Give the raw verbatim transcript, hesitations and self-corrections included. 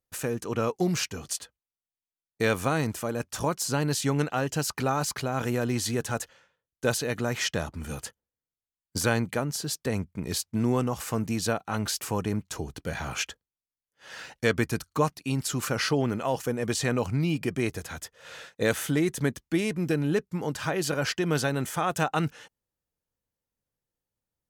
fällt oder umstürzt. Er weint, weil er trotz seines jungen Alters glasklar realisiert hat, dass er gleich sterben wird. Sein ganzes Denken ist nur noch von dieser Angst vor dem Tod beherrscht. Er bittet Gott, ihn zu verschonen, auch wenn er bisher noch nie gebetet hat. Er fleht mit bebenden Lippen und heiserer Stimme seinen Vater an,